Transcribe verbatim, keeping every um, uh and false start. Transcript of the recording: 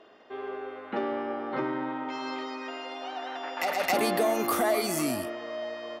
Eddie going crazy.